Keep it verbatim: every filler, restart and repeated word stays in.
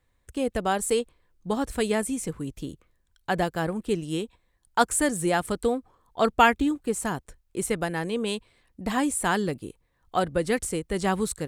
کے اعتبار سے بہت فیاضی سے ہوئی تھی اداکاروں کے لیے اکثر ضیافتوں اور پارٹیوں کے ساتھ اسے بنانے میں ڈھائی سال لگے اور بجٹ سے تجاوز کر